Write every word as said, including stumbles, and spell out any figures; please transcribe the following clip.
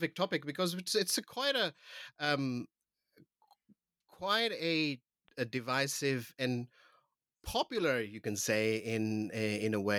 big topic because it's it's a quite a um, quite a, a divisive and popular, you can say, in in a way,